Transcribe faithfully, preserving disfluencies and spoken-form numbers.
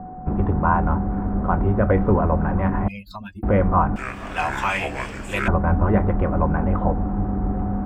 คิดถึงบ้านเนาะก่อนที่จะไปสู่อารมณ์นั้นเนี่ยให้เข้ามาที่เฟรมก่อนแล้วค่อยเล่นอารมณ์นั้นเพราะอยากจะเก็บอารมณ์นั้นให้ครบ